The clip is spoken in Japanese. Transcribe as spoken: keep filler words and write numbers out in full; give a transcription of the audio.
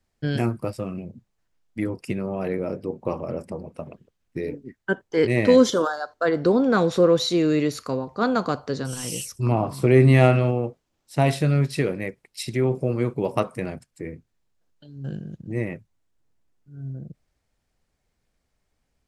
なんうん。かその、病気のあれがどっかからたまたまって、だって当ね初はやっぱりどんな恐ろしいウイルスか分かんなかったじゃないですえ、まあ、そか。れにあの、最初のうちはね、治療法もよくわかってなくて、うん。ねうん